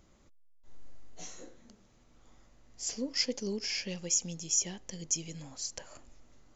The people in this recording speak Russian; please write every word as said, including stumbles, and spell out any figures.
слушать лучшее восьмидесятых девяностых